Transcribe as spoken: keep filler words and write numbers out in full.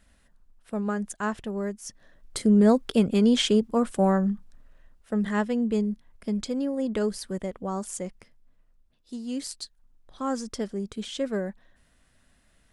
for months afterwards, to milk in any shape or form, from having been continually dosed with it while sick. He used positively to shiver